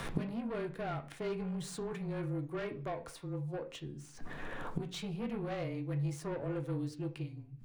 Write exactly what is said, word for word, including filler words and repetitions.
When he woke up, Fagin was sorting over a great box full of watches, which he hid away when he saw Oliver was looking.